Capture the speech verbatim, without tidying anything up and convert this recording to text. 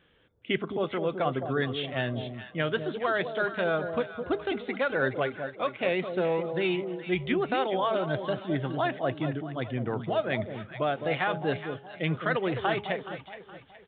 keep a closer look on the Grinch, and you know, this is where I start to put put things together. It's like, okay, so they they do without a lot of necessities of life, like indoor, like indoor plumbing, but they have this incredibly high tech